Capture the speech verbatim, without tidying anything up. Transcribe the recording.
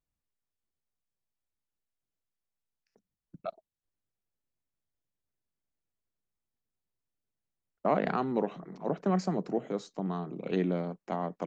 اه يا عم، روح رحت مرسى مطروح يا اسطى مع العيلة بتاع